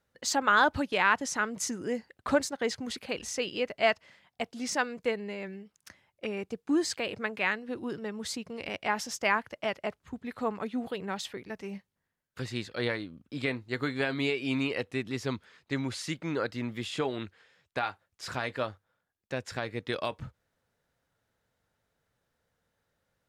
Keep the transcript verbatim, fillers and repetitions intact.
så meget på hjerte samtidig, kunstnerisk musikalt set, at, at ligesom den, øh, øh, det budskab, man gerne vil ud med musikken, er, er så stærkt, at, at publikum og juryen også føler det. Præcis, og jeg, igen, jeg kunne ikke være mere enig, at det, ligesom, det er musikken og din vision, der trækker, der trækker det op.